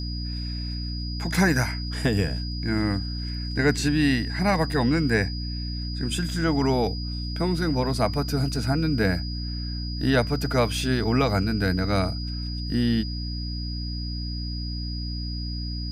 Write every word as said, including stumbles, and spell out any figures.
폭탄이다. 예. 어, 내가 집이 하나밖에 없는데 지금 실질적으로 평생 벌어서 아파트 한 채 샀는데 이 아파트 값이 올라갔는데 내가 이